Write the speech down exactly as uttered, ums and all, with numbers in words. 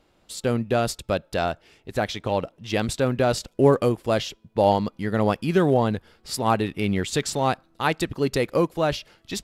stone dust, but uh, it's actually called gemstone dust or oak flesh balm. You're going to want either one slotted in your six slot. I typically take oak flesh just